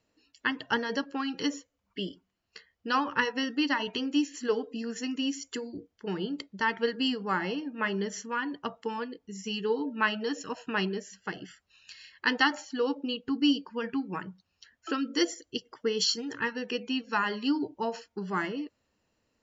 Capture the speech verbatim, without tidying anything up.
and another point is P. Now I will be writing the slope using these two points. That will be y minus one upon zero minus of minus five. And that slope need to be equal to one. From this equation, I will get the value of y.